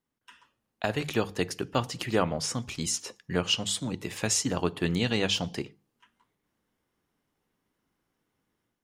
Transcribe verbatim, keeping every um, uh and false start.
Avec leurs textes particulièrement simplistes, leurs chansons étaient faciles à retenir et à chanter.